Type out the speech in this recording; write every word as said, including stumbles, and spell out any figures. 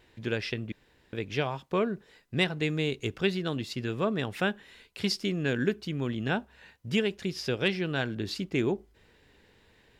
de la chaîne du avec Gérard Paul, maire d'Aimé et président du CIDEVOM, et enfin Christine Leti-Molina, directrice régionale de Citeo,